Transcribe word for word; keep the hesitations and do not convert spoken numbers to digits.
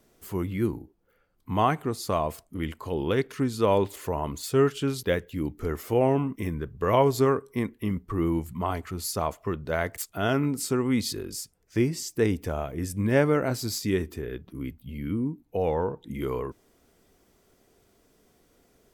for you. Microsoft will collect results from searches that you perform in the browser and improve Microsoft products and services. This data is never associated with you or your